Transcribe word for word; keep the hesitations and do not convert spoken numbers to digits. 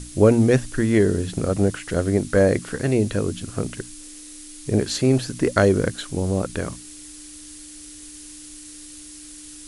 One myth per year is not an extravagant bag for any intelligent hunter, and it seems that the ibex will not doubt.